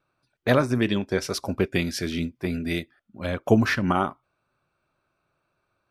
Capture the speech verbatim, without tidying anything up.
elas deveriam ter essas competências de entender é, como chamar